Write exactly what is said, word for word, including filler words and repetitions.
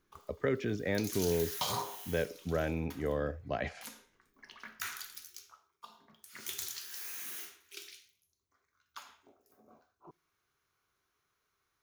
approaches and tools that run your life.